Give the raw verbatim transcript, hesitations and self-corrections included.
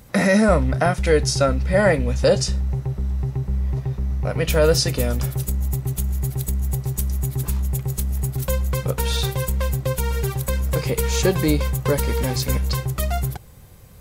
Ahem, after it's done pairing with it, let me try this again. Oops. Okay, should be recognizing it.